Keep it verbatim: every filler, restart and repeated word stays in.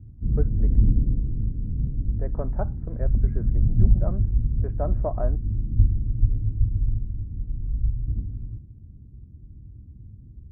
Rückblick. Der Kontakt zum erzbischöflichen Jugendamt bestand vor allem